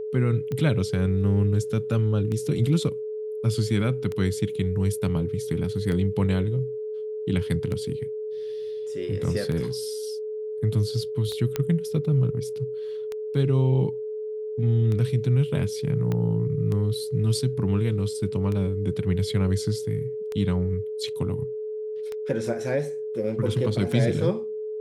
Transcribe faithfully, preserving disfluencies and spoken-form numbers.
Pero claro, o sea, no, no está tan mal visto. Incluso la sociedad te puede decir que no está mal visto y la sociedad impone algo y la gente lo sigue. Sí, entonces, es cierto. Entonces, pues yo creo que no está tan mal visto. Pero mmm, la gente no es reacia, no, no, no se promulga, no se toma la determinación a veces de ir a un psicólogo. Pero, ¿sabes? También por, por qué pasa difícil, eso. ¿eh?